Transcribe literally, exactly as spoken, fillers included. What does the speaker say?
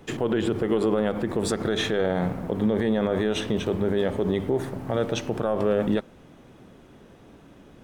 podejść do tego zadania tylko w zakresie odnowienia nawierzchni czy odnowienia chodników, ale też poprawy